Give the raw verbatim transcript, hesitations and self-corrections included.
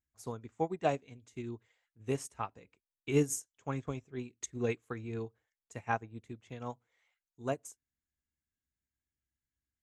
So, and before we dive into this topic, is twenty twenty-three too late for you to have a YouTube channel? Let's